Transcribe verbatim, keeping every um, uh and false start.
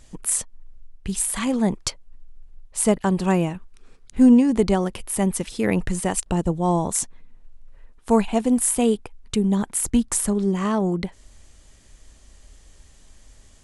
"Be silent," said Andrea, who knew the delicate sense of hearing possessed by the walls. "For heaven's sake, do not speak so loud."